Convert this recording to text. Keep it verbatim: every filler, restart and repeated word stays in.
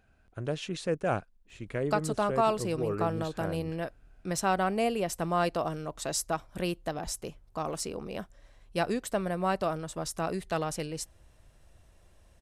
And as she said that, she gave katsotaan kalsiumin kannalta, niin me saadaan neljästä maitoannoksesta riittävästi kalsiumia. Ja yksi tämmöinen maitoannos vastaa yhtä lasillista